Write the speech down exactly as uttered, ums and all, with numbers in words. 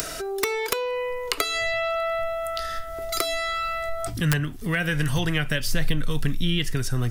And then rather than holding out that second open E, it's going to sound like